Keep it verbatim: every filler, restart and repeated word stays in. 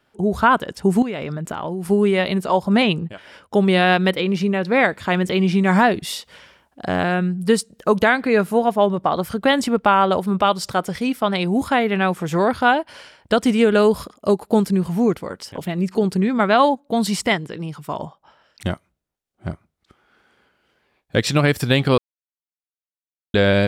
Hoe gaat het? Hoe voel jij je mentaal? Hoe voel je in het algemeen? Ja. Kom je met energie naar het werk? Ga je met energie naar huis? Um, dus ook daar kun je vooraf al een bepaalde frequentie bepalen of een bepaalde strategie van hey, hoe ga je er nou voor zorgen dat die dialoog ook continu gevoerd wordt? Ja. Of ja, niet continu, maar wel consistent in ieder geval. Ja, ja. ja ik zit nog even te denken, uh,